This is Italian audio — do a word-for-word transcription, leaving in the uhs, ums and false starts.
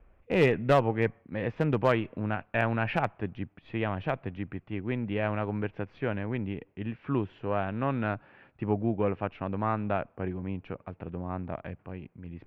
E dopo che, essendo poi una, è una chat, si chiama chat G P T, quindi è una conversazione, quindi il flusso è non tipo Google, faccio una domanda, poi ricomincio, altra domanda e poi mi rispondo.